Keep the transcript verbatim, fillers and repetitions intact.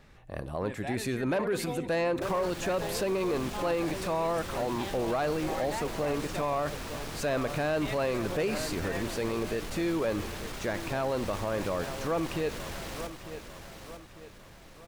And I'll introduce you to the members of the band. Carla Chubb singing and playing guitar. Colin O'Reilly also playing guitar. Sam McCann playing the bass. You heard him singing a bit too. And Jack Callan behind our drum kit.